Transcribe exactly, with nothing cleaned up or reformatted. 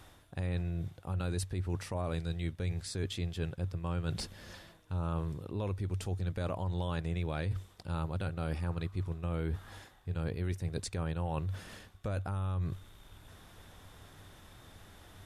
and I know there's people trialling the new Bing search engine at the moment. Um, a lot of people talking about it online anyway. Um, I don't know how many people know, you know, everything that's going on, but um,